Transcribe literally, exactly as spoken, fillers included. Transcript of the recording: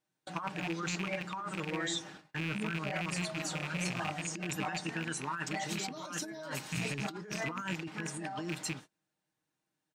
Pop the horse, swing the car of the horse, and the final analysis with Sir Lancelot. This is the best because it's live. We change the live. And theater thrives because we live together.